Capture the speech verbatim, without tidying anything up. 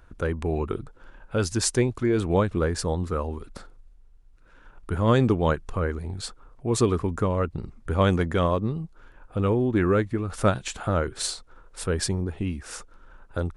they bordered, as distinctly as white lace on velvet. Behind the white palings was a little garden. Behind the garden, an old irregular thatched house facing the heath, and